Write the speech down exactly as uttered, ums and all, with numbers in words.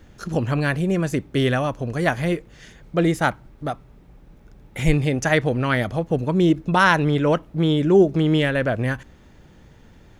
คือผมทำงานที่นี่มาสิบปีแล้วอ่ะผมก็อยากให้บริษัทแบบเห็นเห็นใจผมหน่อยอ่ะเพราะผมก็มีบ้านมีรถมีลูกมีเมียอะไรแบบเนี้ย